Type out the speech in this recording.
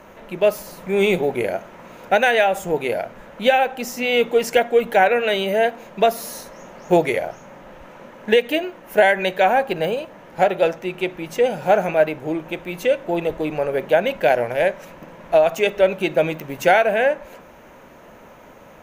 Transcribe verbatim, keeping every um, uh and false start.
कि बस यूं ही हो गया, अनायास हो गया, या किसी को इसका कोई कारण नहीं है, बस हो गया। लेकिन फ्रायड ने कहा कि नहीं, हर गलती के पीछे, हर हमारी भूल के पीछे कोई न कोई मनोवैज्ञानिक कारण है, अचेतन की दमित विचार है,